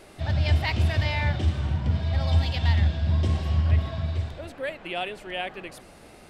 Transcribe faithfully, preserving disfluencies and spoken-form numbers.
But the effects are there. It'll only get better. Thank you. It was great. The audience reacted